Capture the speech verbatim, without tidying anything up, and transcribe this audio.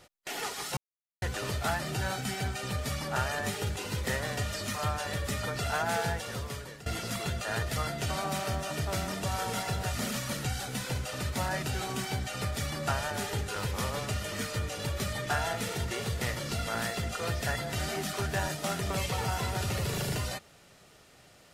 I love you, I dance smile because I know that it's good time for Papa. Why do I love you? I dance smile because I know it's good time for Papa.